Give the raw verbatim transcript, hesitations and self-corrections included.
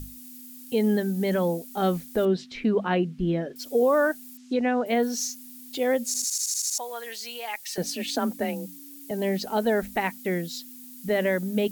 in the middle of those two ideas. Or, you know, as Jared's whole other z-axis or something, and there's other factors that are making